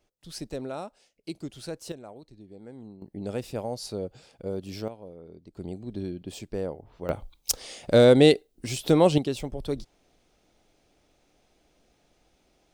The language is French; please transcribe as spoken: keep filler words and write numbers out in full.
tous ces thèmes-là, et que tout ça tienne la route et devienne même une, une référence euh, du genre euh, des comic books de, de super-héros. Voilà. Euh, mais justement, j'ai une question pour toi, Guy.